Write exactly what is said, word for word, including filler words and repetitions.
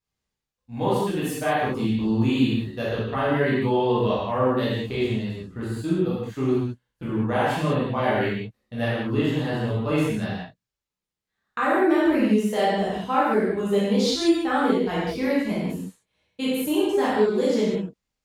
Most of its faculty believed that the primary goal of a Harvard education is the pursuit of truth through rational inquiry, and that religion has no place in that. I remember you said that Harvard was initially founded by Puritans. It seems that religion